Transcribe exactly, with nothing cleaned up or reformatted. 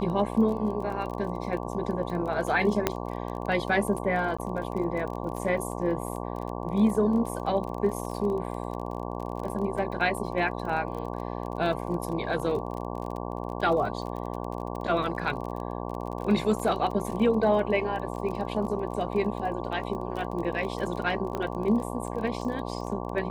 die Hoffnung gehabt, dass ich halt bis Mitte September, also eigentlich habe ich, weil ich weiß, dass der zum Beispiel der Prozess des Visums auch bis zu, was haben die gesagt, dreißig Werktagen äh, funktioniert, also dauert, dauern kann. Und ich wusste auch, Apostillierung dauert länger, deswegen, ich habe schon so mit so auf jeden Fall so drei, vier Monaten gerechnet, also drei Monaten mindestens gerechnet, so, wenn ich